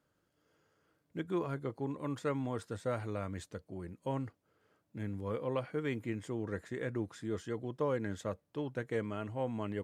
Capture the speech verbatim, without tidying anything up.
Nykyaika kun on semmoista sähläämistä kuin on, niin voi olla hyvinkin suureksi eduksi, jos joku toinen sattuu tekemään homman,